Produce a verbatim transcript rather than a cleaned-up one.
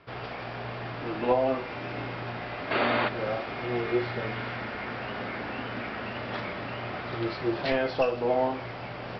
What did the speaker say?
We're blowing. Yeah, move this thing. So this little fan started blowing.